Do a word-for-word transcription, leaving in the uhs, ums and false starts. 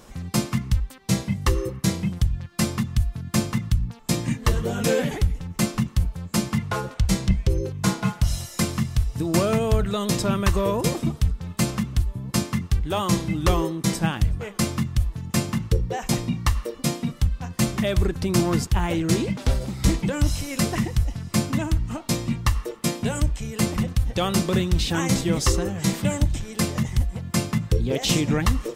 The world long time ago, long, long time, everything was airy. Don't kill, no, don't kill. Don't bring shame to yourself, don't kill your children.